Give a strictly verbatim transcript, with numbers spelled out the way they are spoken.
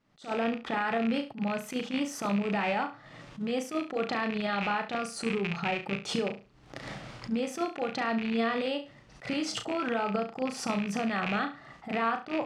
चलन प्रारम्भिक मसीही समुदाय मेसोपोटामियाबाट सुरु भएको थियो। मेसोपोटामियाले ख्रिस्टको रगतको सम्झनामा रातो